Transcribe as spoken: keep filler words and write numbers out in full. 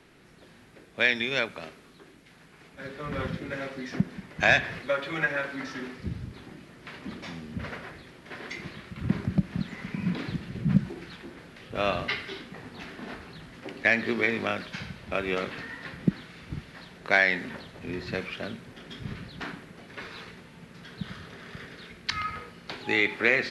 When do you have come? I have come about two and a half weeks ago. Huh? About two and a half weeks ago. So, thank you very much for your kind reception. The press